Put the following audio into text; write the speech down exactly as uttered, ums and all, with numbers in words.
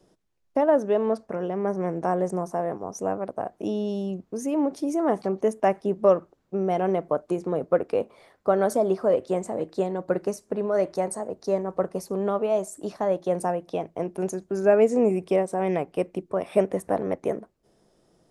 Caras vemos, problemas mentales no sabemos, la verdad. Y pues, sí, muchísima gente está aquí por mero nepotismo y porque conoce al hijo de quién sabe quién, o porque es primo de quién sabe quién, o porque su novia es hija de quién sabe quién. Entonces, pues a veces ni siquiera saben a qué tipo de gente están metiendo.